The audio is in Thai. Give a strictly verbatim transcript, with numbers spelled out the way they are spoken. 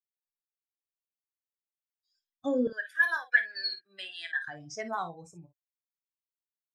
เออถ้าเราเป็น Main อะค่ะอย่างเช่นเราสมมุติ